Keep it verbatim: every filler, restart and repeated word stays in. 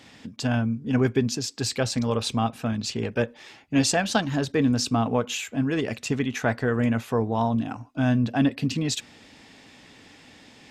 Um, you know, we've been just discussing a lot of smartphones here, but, you know, Samsung has been in the smartwatch and really activity tracker arena for a while now, and, and it continues to